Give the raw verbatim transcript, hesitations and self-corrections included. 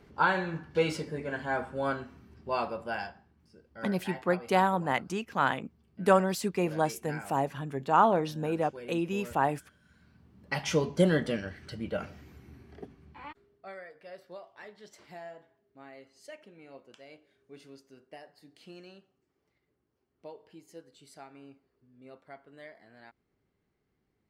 I'm basically going to have one log of that. And if you break down that decline, donors who gave less than five hundred dollars made up eighty-five percent. Actual dinner dinner to be done. Alright guys, well, I just had my second meal of the day, which was the that zucchini boat pizza that you saw me meal prep in there, and then I